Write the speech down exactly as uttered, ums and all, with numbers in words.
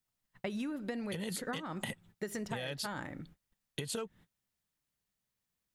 Uh, you have been with Trump it, this entire yeah, it's, time. It's okay.